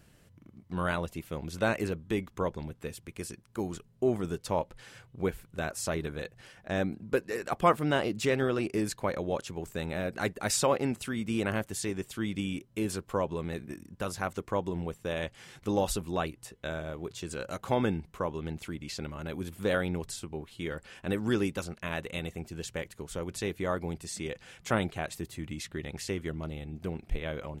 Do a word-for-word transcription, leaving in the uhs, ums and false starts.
morality films. That is a big problem with this because it goes over the top with that side of it. Um, but apart from that, it generally is quite a watchable thing. Uh, I, I saw it in three D, and I have to say the three D is a problem. It, it does have the problem with uh, the loss of light, uh, which is a, a common problem in three D cinema, and it was very noticeable here. And it really doesn't add anything to the spectacle. So I would say if you are going to see it, try and catch the two D screening. Save your money and don't pay out on